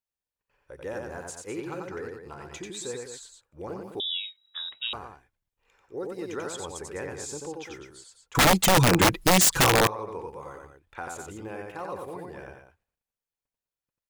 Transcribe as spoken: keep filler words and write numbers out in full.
Again, that's eight hundred, nine two six, one four five. Or the address once again is Simple Truths, twenty-two hundred East Colorado Boulevard, Pasadena, California,